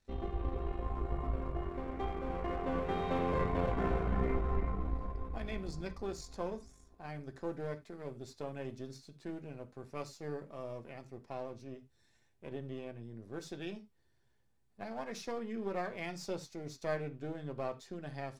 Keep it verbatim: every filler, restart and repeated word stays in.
My name is Nicholas Toth. I am the co-director of the Stone Age Institute and a professor of anthropology at Indiana University. And I want to show you what our ancestors started doing about two and a half